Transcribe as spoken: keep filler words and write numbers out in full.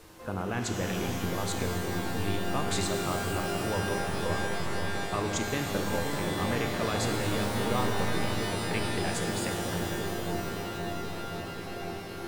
Tänä Länsi-Berliinkin laskeutuu yli kaksisataatuhatta huoltoautoa. Aluksi Tempelhofin amerikkalaiselle ja Dartmouthille brittiläiselle sektorille.